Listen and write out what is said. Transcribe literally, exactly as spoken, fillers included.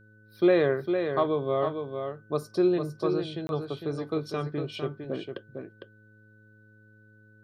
Flair, Flair however, however, was still in was possession still in of the physical, of the physical championship, championship belt. belt.